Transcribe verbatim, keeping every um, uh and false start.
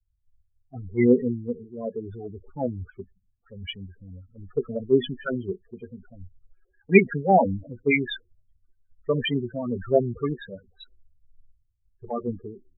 And here in the library is all the comms for, for Machine Designer. And click on one of these and change it to a different com. And each one of these Drum Machine Designer drum presets divide into